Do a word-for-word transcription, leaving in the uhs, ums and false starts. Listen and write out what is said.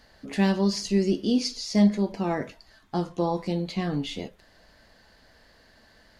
It travels through the east-central part of Balkan Township.